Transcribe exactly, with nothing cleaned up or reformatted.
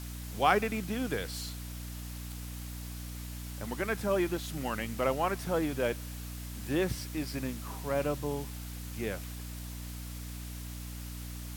Why did he do this? And we're going to tell you this morning, but I want to tell you that this is an incredible gift.